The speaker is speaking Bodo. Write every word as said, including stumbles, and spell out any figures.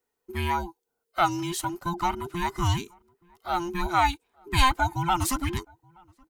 बेयाव आंनि समखौ गारनो फैयाखै। आं बेवहाय बे फावखौ लानोसो फैदों।